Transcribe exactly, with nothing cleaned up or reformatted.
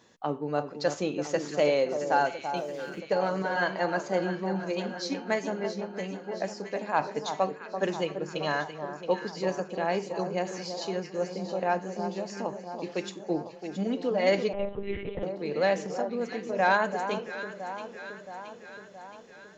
alguma coisa, assim, isso é sério, sabe? Assim, então é uma, é uma série envolvente, mas ao mesmo tempo é super rápida. Tipo, por exemplo, assim, há poucos dias atrás eu reassisti as duas temporadas num dia só. E foi, tipo, muito leve, tranquilo. É, são só duas temporadas, tem...